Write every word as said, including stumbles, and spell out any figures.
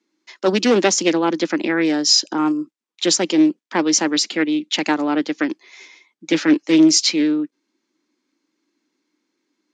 But we do investigate a lot of different areas, um, just like in probably cybersecurity, check out a lot of different different things to